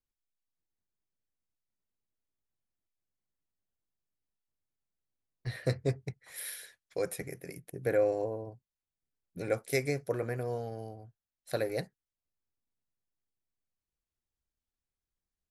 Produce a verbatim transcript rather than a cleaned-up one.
Pucha, qué triste. Pero los queques por lo menos sale bien.